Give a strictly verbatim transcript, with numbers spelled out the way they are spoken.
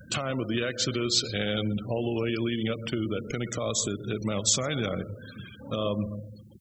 time of the Exodus and all the way leading up to that Pentecost at, at Mount Sinai. Um,